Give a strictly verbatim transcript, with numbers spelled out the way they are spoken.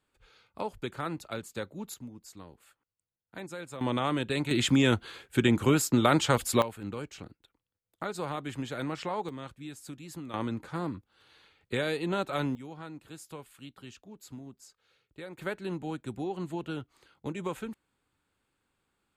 auch bekannt als der Gutsmutslauf. Ein seltsamer Name, denke ich mir, für den größten Landschaftslauf in Deutschland. Also habe ich mich einmal schlau gemacht, wie es zu diesem Namen kam. Er erinnert an Johann Christoph Friedrich Gutsmuts, der in Quedlinburg geboren wurde und über fünf